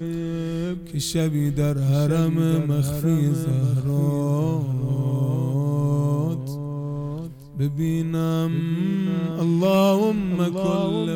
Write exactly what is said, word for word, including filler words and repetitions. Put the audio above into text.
که شبی در حرم مخفی زهرات ببینم اللهم کل